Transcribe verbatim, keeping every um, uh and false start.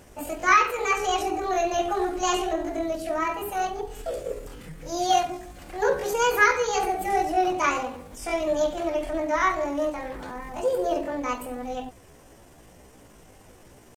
Ситуація наша, я вже думаю, на якому пляжі ми будемо ночувати сьогодні. І, ну, почне згадую я за цього Джо Віталі, що він, як він рекомендував, ну, він там різні рекомендації говорив.